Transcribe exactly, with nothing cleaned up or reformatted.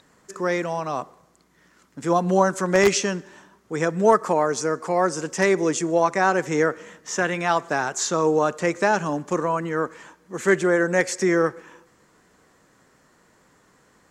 grade on up. If you want more information, we have more cards. There are cards at a table as you walk out of here setting out that. So uh, take that home, put it on your refrigerator next to your